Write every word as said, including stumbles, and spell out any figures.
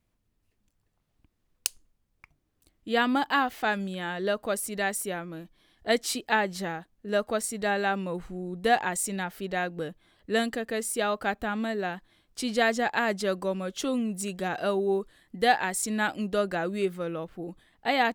Yame afa mia le kɔsiɖa sia me, etsi adza le kɔsiɖa la me ʋuu de asi na Fiɖagbe. Le ŋkeke siawo katã me la, tsidzadza adze gɔme tso ŋdi ga ewo de asi na ŋdɔ ga wuieve lɔƒo, eya